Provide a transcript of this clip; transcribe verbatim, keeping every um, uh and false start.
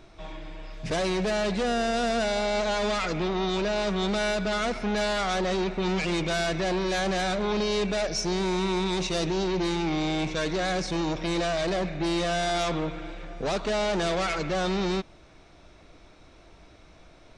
فإذا جاء وعد أولاهما بعثنا عليكم عبادا لنا أولي بأس شديد فجاسوا خلال الديار وكان وعدا